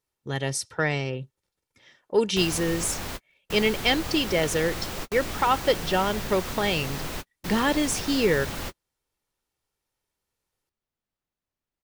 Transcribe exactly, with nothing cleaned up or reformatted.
Let us pray. O Jesus, in an empty desert, your prophet John proclaimed, God is here.